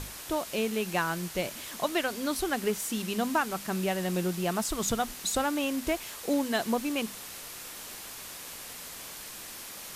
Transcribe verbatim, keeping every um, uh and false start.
elegante, ovvero non sono aggressivi, non vanno a cambiare la melodia, ma sono sola- solamente un movimento